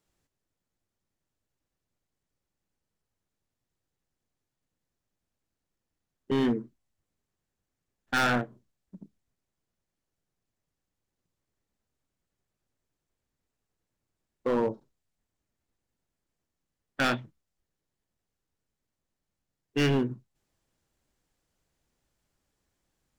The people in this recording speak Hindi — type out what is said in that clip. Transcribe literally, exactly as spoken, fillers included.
हम्म। हाँ। तो। हाँ। हम्म।